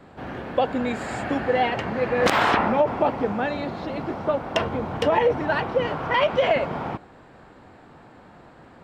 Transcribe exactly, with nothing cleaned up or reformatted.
Fucking these stupid ass niggas. No fucking money and shit. It's just so fucking crazy. I can't take it.